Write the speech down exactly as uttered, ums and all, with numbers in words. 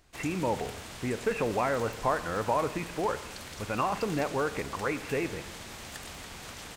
T-Mobile, the official wireless partner of Odyssey Sports, with an awesome network and great savings.